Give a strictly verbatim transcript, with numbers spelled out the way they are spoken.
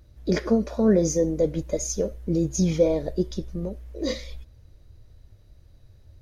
Il comprend les zones d'habitation, les divers équipements